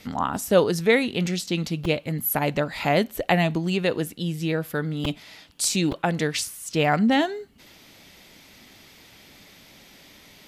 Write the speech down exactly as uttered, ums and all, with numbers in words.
law. So it was very interesting to get inside their heads. And I believe it was easier for me to understand them